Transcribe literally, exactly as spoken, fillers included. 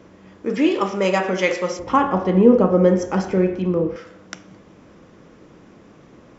Reviewing of mega projects was part of the new government's austerity move